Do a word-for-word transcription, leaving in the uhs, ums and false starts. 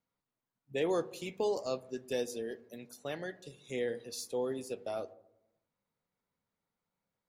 They were people of the desert and clamored to hear his stories about